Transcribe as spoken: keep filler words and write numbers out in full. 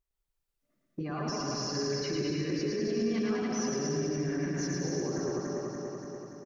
He also served two years as a Union officer in the American Civil War.